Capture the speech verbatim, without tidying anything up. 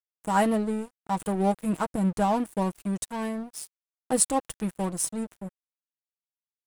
Finally, after walking up and down for a few times, I stopped before the sleeper.